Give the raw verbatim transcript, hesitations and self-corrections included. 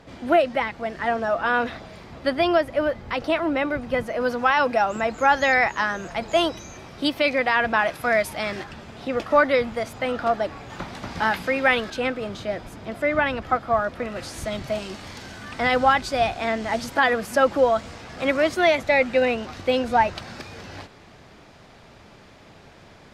way back when, I don't know. Um, the thing was, it was I can't remember because it was a while ago. My brother, um, I think he figured out about it first, and he recorded this thing called like uh, free running championships. And free running and parkour are pretty much the same thing. And I watched it, and I just thought it was so cool. And originally I started doing things like